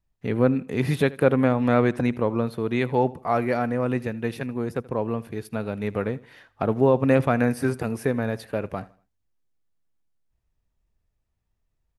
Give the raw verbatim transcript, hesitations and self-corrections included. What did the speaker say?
Even इसी चक्कर में हमें अब इतनी प्रॉब्लम्स हो रही है। होप आगे आने वाली जनरेशन को ये सब प्रॉब्लम फेस ना करनी पड़े और वो अपने फाइनेंसिस ढंग से मैनेज कर पाए।